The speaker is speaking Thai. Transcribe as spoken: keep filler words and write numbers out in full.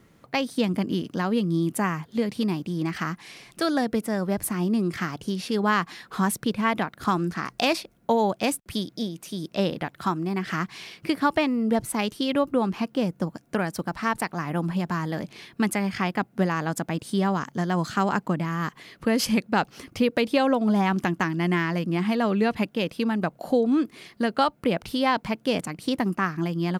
ใกล้เคียงกันอีกแล้วอย่างนี้จะเลือกที่ไหนดีนะคะจุดเลยไปเจอเว็บไซต์หนึ่งค่ะที่ชื่อว่า ฮอสพิทา ดอท คอม ค่ะ h o s p e t a ดอท คอม เนี่ยนะคะคือเขาเป็นเว็บไซต์ที่รวบรวมแพ็กเกจตรวจสุขภาพจากหลายโรงพยาบาลเลยมันจะคล้ายๆกับเวลาเราจะไปเที่ยวอ่ะแล้วเราเข้า Agoda เพื่อเช็คแบบที่ไปเที่ยวโรงแรมต่างๆนานาอะไรเงี้ยให้เราเลือกแพ็กเกจที่มันแบบคุ้มแล้วก็เปรียบเทียบแพ็กเกจจากที่ต่างๆอะไรเงี้ยแล้ว